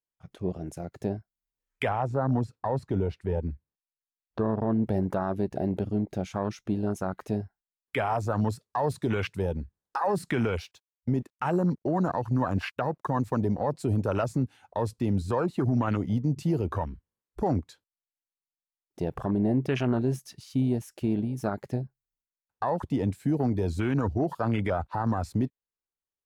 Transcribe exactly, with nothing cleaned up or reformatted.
Hatoran sagte: Gaza muss ausgelöscht werden. Doron Ben David, ein berühmter Schauspieler, sagte: Gaza muss ausgelöscht werden. Ausgelöscht! Mit allem, ohne auch nur ein Staubkorn von dem Ort zu hinterlassen, aus dem solche humanoiden Tiere kommen. Punkt. Der prominente Journalist Chi Eskeli sagte: Auch die Entführung der Söhne hochrangiger Hamas-Mitglieder